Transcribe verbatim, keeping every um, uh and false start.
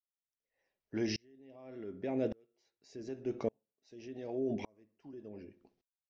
Le général Bernadotte, ses aides de camp, ses généraux ont bravé tous les dangers.